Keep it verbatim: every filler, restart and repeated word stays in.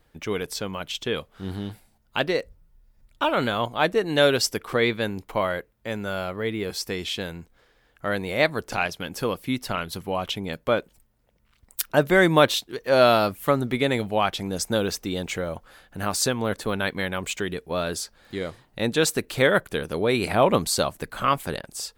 enjoyed it so much too. Mm-hmm. I did. I don't know. I didn't notice the Craven part in the radio station or in the advertisement until a few times of watching it. But I very much, uh, from the beginning of watching this, noticed the intro and how similar to A Nightmare on Elm Street it was. Yeah. And just the character, the way he held himself, the confidence.